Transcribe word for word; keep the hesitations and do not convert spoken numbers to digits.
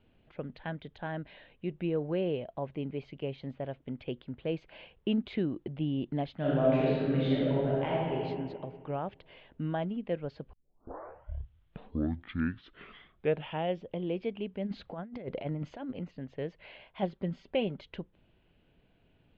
from time to time you'd be aware of the investigations that have been taking place into the National Monetary Commission over allegations of graft money that was supposed projects that has allegedly been squandered and in some instances has been spent to